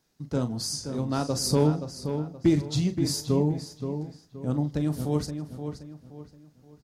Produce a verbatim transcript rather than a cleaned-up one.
Cantamos, eu nada sou, perdido estou, eu não tenho força.